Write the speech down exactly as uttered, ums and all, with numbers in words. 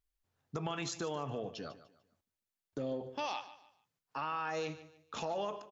The money's still on hold, Joe. So huh. I call up